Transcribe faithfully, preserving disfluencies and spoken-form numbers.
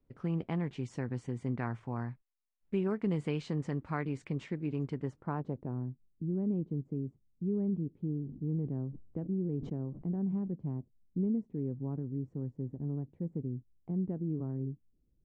clean energy services in Darfur. The organizations and parties contributing to this project are U N agencies, U N D P, UNIDO, W H O, and UNHABITAT, Ministry of Water Resources and Electricity, M W R E.